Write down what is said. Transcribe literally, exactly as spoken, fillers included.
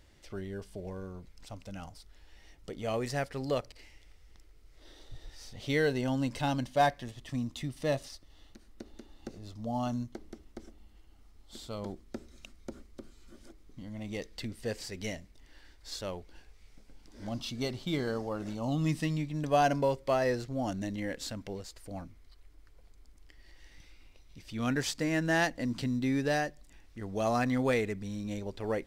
three or four or something else. But you always have to look. Here, the only common factors between two fifths is one. So you're going to get two fifths again. So once you get here, where the only thing you can divide them both by is one, then you're at simplest form. If you understand that and can do that, you're well on your way to being able to write